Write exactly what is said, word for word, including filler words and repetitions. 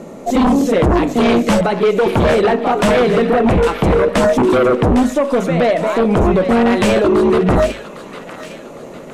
Sinse a che caballero fiel al papel del buen viajero con sus ojos ver un mundo paralelo donde